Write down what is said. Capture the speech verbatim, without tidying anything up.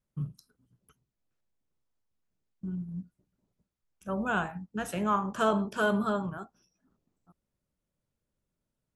Ừ. Đúng rồi, nó sẽ ngon, thơm thơm hơn nữa.